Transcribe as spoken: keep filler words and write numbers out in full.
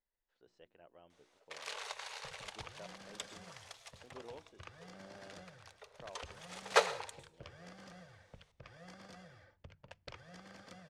for the second up run, but before some good stuff, some good horses. Uh, trial.